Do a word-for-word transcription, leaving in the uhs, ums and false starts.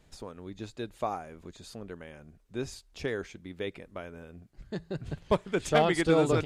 This one, we just did five, which is Slender Man. This chair should be vacant by then. By the time Sean's we get to this,